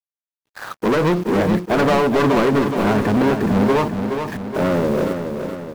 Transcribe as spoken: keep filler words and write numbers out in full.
والله بص، يعني انا بقى برضه بعيد هكمل لك الموضوع. آه